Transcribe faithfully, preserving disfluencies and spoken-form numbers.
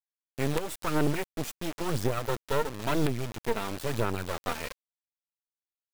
ہندوستان میں کشتی کو زیادہ تر مل یدھ کے نام سے جانا جاتا ہے۔